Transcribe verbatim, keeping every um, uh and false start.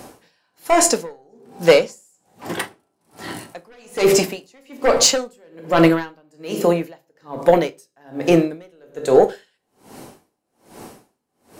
First of all, this, a great safety feature. If you've got children running around underneath, or you've left the car bonnet um, in the middle of the door,